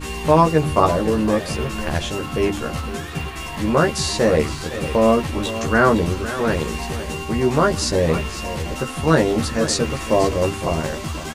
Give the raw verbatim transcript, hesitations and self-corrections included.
Fog and fire were mixed in a passionate vapor. You might say that the fog was drowning the flames, or you might say that the flames had set the fog on fire.